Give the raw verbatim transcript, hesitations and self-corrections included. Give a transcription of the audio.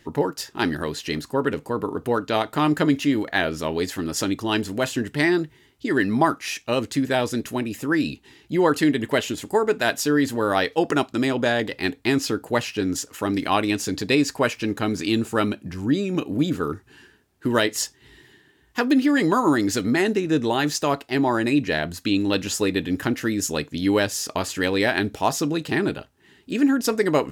Report. I'm your host, James Corbett of Corbett Report dot com, coming to you, as always, from the sunny climes of Western Japan, here in March of two thousand twenty-three. You are tuned into Questions for Corbett, that series where I open up the mailbag and answer questions from the audience, and today's question comes in from Dreamweaver, who writes, "Have been hearing murmurings of mandated livestock mRNA jabs being legislated in countries like the U S, Australia, and possibly Canada. Even heard something about